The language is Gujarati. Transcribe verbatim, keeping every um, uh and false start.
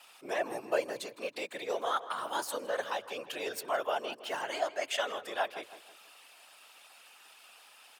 મેં મુંબઈ નજીકની ટેકરીઓમાં આવા સુંદર હાઇકિંગ ટ્રેલ્સ મળવાની ક્યારેય અપેક્ષા નહોતી રાખી.